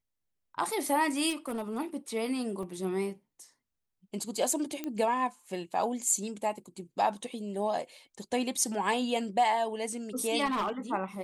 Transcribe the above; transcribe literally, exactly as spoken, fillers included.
اخر سنة دي كنا بنروح بالتريننج والبيجامات. انت كنت اصلا بتروحي بالجماعه في, في اول السنين بتاعتك، كنت بقى بتروحي اللي هو تختاري لبس معين بقى ولازم بصي مكياج انا والحاجات هقولك على دي؟